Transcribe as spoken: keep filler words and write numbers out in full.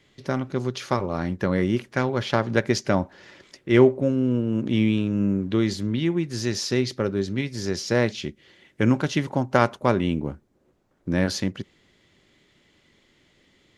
Tá no que eu vou te falar. Então, é aí que está a chave da questão. Eu, com, em dois mil e dezesseis para dois mil e dezessete, eu nunca tive contato com a língua, né? Eu sempre